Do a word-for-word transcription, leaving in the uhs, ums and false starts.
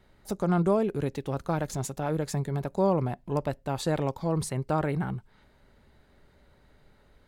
Arthur Conan Doyle yritti tuhatkahdeksansataayhdeksänkymmentäkolme lopettaa Sherlock Holmesin tarinan